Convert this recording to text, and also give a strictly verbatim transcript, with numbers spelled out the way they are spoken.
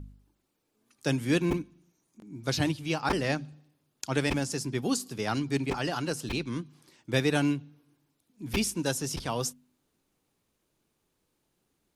dann würden wahrscheinlich wir alle, oder wenn wir uns dessen bewusst wären, würden wir alle anders leben, weil wir dann wissen, dass es sich aus